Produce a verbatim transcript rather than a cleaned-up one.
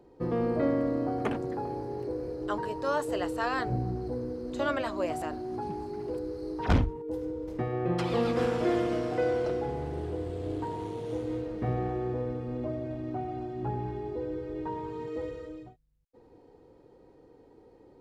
Aunque todas se las hagan, yo no me las voy a hacer.